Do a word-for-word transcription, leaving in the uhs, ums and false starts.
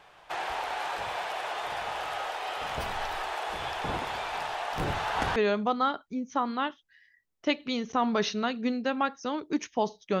Bana insanlar tek bir insan başına günde maksimum üç post gönderiyor.